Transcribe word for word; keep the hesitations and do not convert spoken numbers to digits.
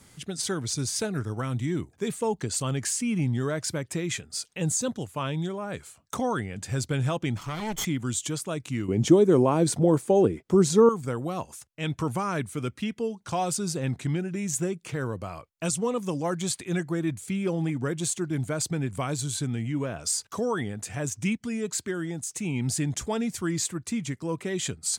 Management services centered around you. They focus on exceeding your expectations and simplifying your life. Corient has been helping high achievers just like you enjoy their lives more fully, preserve their wealth, and provide for the people, causes, and communities they care about. As one of the largest integrated fee-only registered investment advisors in the U S, Corient has deeply experienced teams in twenty-three strategic locations.